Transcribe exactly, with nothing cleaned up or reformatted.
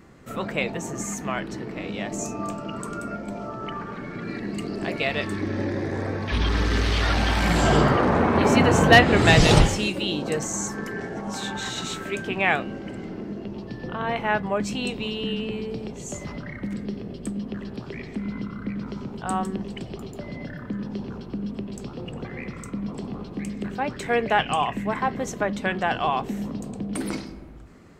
Okay, this is smart. Okay, yes. I get it. You see the Slender Man on the T V just sh sh freaking out. I have more T Vs. Um, if I turn that off, what happens if I turn that off?